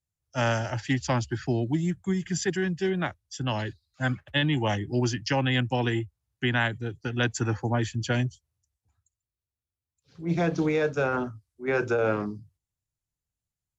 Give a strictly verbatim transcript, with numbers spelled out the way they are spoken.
uh, a few times before. Were you were you considering doing that tonight um, anyway, or was it Johnny and Bolly being out that, that led to the formation change? We had we had uh, we had um,